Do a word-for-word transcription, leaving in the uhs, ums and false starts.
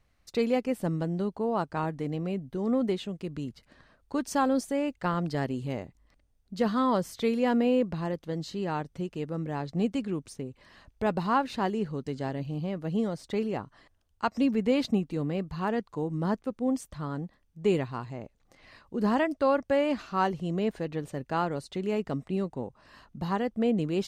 Australia के संबंधों को आकार देने में दोनों देशों के बीच कुछ सालों से काम जारी है। जहां ऑस्ट्रेलिया में भारतवंशी आर्थिक एवं राजनीतिक रूप से प्रभावशाली होते जा रहे हैं, वहीं ऑस्ट्रेलिया अपनी विदेश नीतियों में भारत को महत्वपूर्ण स्थान दे रहा है। उदाहरण तौर पे हाल ही में फेडरल सरकार ऑस्ट्रेलियाई कंपनियों को भारत में निवेश